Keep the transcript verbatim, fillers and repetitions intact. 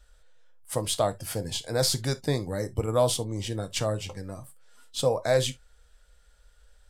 from start to finish. And that's a good thing, right? But it also means you're not charging enough. So as you